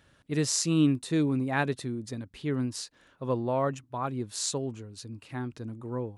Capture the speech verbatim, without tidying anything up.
It is seen, too, in the attitudes and appearance of a large body of soldiers encamped in a grove.